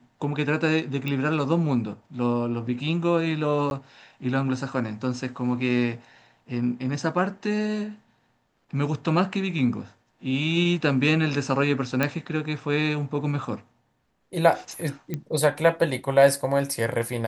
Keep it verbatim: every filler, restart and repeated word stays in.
como que trata de, de equilibrar los dos mundos, lo- los vikingos y los, y los anglosajones. Entonces, como que en, en esa parte me gustó más que Vikingos. Y también el desarrollo de personajes creo que fue un poco mejor. Y la, es- y- o sea que la película es como el cierre final.